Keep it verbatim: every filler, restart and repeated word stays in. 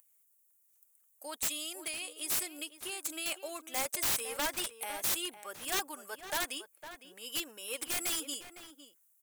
कोचीन दे इस निक्के जनेह् होटलै च सेवा दी ऐसी बधिया गुणवत्ता दी मिगी मेद गै नेईं ही।